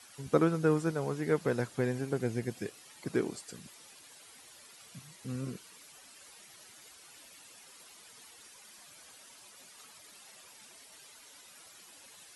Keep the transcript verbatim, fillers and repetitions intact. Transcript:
Tal vez no te guste la música, pero la experiencia es lo que hace que te, que te guste. Mm,